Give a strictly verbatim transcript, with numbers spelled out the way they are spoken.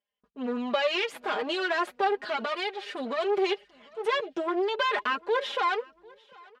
মুম্বাইয়ের স্থানীয় রাস্তার খাবারের সুগন্ধের যা দুর্নিবার আকর্ষণ!